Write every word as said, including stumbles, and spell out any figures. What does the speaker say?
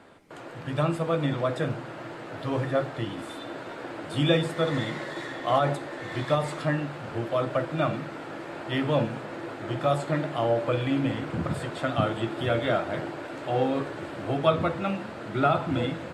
विधानसभा निर्वाचन दो हज़ार तेईस जिला स्तर में आज विकासखंड भोपालपट्टनम एवं विकासखंड आवापल्ली में प्रशिक्षण आयोजित किया गया है और भोपालपट्टनम ब्लॉक में